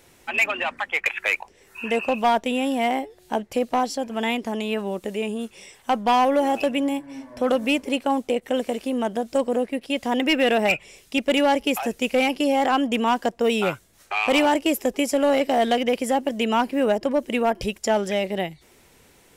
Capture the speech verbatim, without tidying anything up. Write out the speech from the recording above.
देखो बात यही है, अब थे पार्षद बनाए था ये वोट दे ही, अब बावलो है तो बिने थोड़ो भी तरीका टेकल करके मदद तो करो, क्योंकि ये थाने भी बेरो है कि परिवार की स्थिति कहें कि यार हम दिमाग कतो ही है, परिवार की स्थिति चलो एक अलग देखी जाए पर दिमाग भी हुआ है तो वो परिवार ठीक चल जाए करे।